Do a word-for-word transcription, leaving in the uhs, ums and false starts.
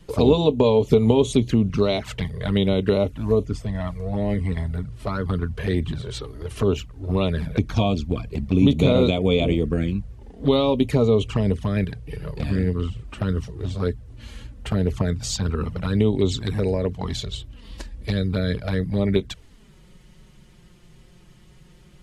A little of both, and mostly through drafting. I mean, I drafted, wrote this thing out in longhand at five hundred pages or something, the first run at it. Because what? It bleeds because, better that way out of your brain? Well, because I was trying to find it, you know. Yeah. I mean, it was trying to, it was like trying to find the center of it. I knew it was, it had a lot of voices, and I, I wanted it to